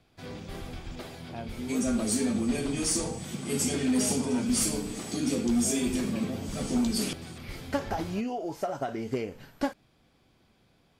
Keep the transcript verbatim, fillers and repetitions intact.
Nzamba zena bonheur nyoso etikali leçon pour biso to diaboliser et faire kaka yo osala ka berere